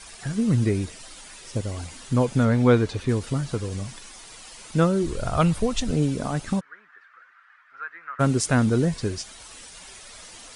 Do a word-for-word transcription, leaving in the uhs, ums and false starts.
"Have you indeed?" said I, not knowing whether to feel flattered or not. "No, unfortunately I can't read this book, as I do not understand the letters."